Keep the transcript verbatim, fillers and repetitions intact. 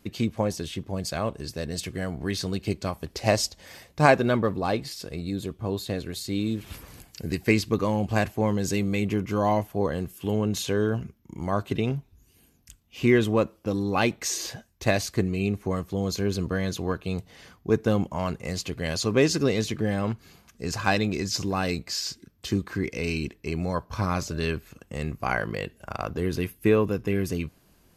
The key points that she points out is that Instagram recently kicked off a test to hide the number of likes a user post has received. The Facebook-owned platform is a major draw for influencer marketing. Here's what the likes test could mean for influencers and brands working with them on Instagram. So basically, Instagram is hiding its likes to create a more positive environment. Uh, there's a feel that there's a